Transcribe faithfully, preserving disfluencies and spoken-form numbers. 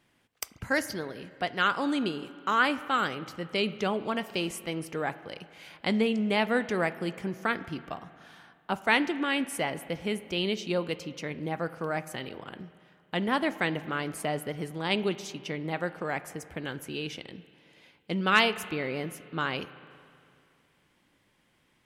Personally, but not only me, I find that they don't want to face things directly, and they never directly confront people. A friend of mine says that his Danish yoga teacher never corrects anyone. Another friend of mine says that his language teacher never corrects his pronunciation. In my experience, my